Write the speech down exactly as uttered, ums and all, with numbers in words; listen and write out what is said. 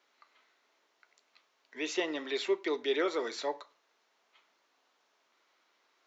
В весеннем лесу пил березовый сок.